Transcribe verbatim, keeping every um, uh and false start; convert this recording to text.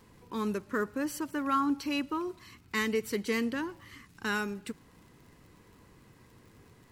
on the purpose of the roundtable and its agenda. Um, to